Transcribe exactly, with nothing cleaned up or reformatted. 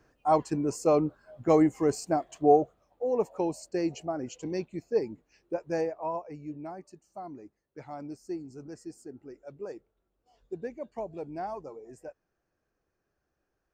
out in the sun, going for a snapped walk, all of course stage managed to make you think that they are a united family behind the scenes, and this is simply a blip. The bigger problem now, though, is that